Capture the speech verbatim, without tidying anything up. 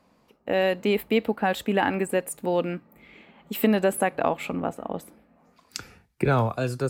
äh, D F B-Pokalspiele angesetzt wurden. Ich finde, das sagt auch schon was aus. Genau, also das